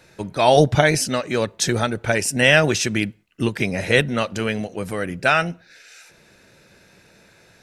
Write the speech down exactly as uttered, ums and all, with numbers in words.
goal pace, not your two hundred pace now. We should be looking ahead, not doing what we've already done.